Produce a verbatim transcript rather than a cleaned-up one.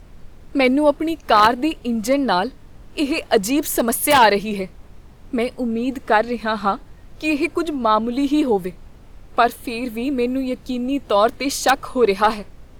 ਮੈਨੂੰ ਆਪਣੀ ਕਾਰ ਦੇ ਇੰਜਣ ਨਾਲ ਇਹ ਅਜੀਬ ਸਮੱਸਿਆ ਆ ਰਹੀ ਹੈ। ਮੈਂ ਉਮੀਦ ਕਰ ਰਿਹਾ ਹਾਂ ਕੀ ਇਹ ਕੁੱਝ ਮਾਮੂਲੀ ਹੀ ਹੋਵੇ, ਪਰ ਫਿਰ ਵੀ ਮੈਨੂੰ ਯਕੀਨੀ ਤੌਰ 'ਤੇ ਸ਼ੱਕ ਹੋ ਰਿਹਾ ਹੈ।